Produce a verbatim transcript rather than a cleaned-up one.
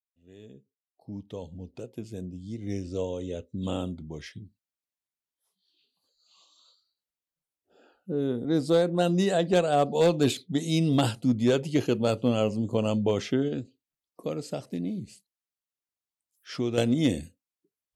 کوتاه مدت زندگی رضایتمند باشیم. رضایتمندی اگر ابعادش به این محدودیتی که خدمتتون عرض میکنم باشه، کار سختی نیست، شدنیه.